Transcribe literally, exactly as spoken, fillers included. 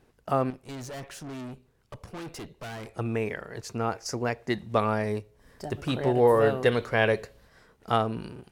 um, is actually appointed by a mayor. It's not selected by Democratic the people or vote. Democratic um,